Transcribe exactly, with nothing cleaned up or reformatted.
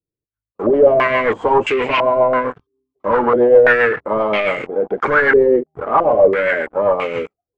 We are social hall over there uh, at the clinic, all that. Uh,